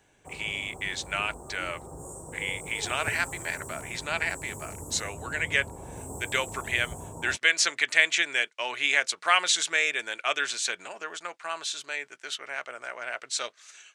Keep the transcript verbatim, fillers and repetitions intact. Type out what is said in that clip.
He is not, uh, he, he's not a happy man about it. He's not happy about it. So we're going to get the dope from him. There's been some contention that, oh, he had some promises made, and then others have said, no, there was no promises made that this would happen and that would happen. So